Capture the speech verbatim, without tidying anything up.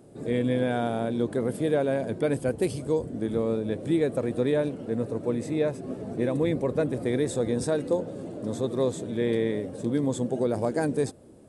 En la, lo que refiere a la, al plan estratégico de lo, del despliegue territorial de nuestros policías, era muy importante este egreso aquí en Salto. Nosotros le subimos un poco las vacantes.